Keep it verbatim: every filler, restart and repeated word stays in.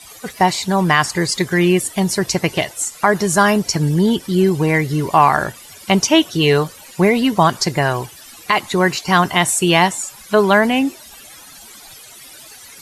Professional master's degrees and certificates are designed to meet you where you are and take you where you want to go. At Georgetown S C S, the learning